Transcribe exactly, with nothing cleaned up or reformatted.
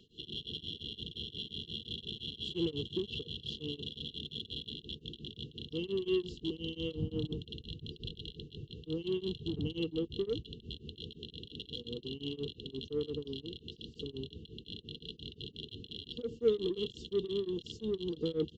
You know, future. So there is my um, plan to my Mercury. Uh, the internal week. So hopefully in the next video we'll see the